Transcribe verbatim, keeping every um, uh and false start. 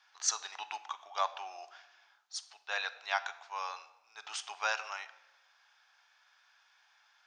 съдени до дупка, когато споделят някаква недостоверна